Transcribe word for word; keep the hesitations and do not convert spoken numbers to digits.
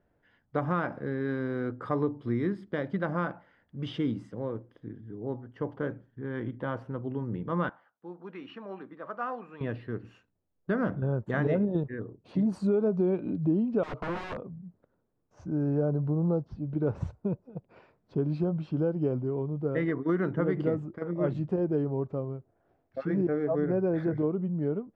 Daha e, kalıplıyız. Belki daha bir şeyiz. O, o çok da e, iddiasında bulunmayayım ama bu, bu değişim oluyor. Bir defa daha uzun yaşıyoruz. Değil mi? Evet, Yani yani e, şimdi siz öyle de, deyince aklıma e, yani bununla biraz çelişen bir şeyler geldi. Onu da peki buyurun, böyle tabii biraz ki. Tabii buyurun. agite edeyim ortamı. Tabii Şimdi tabii tam ne buyurun. derece doğru bilmiyorum.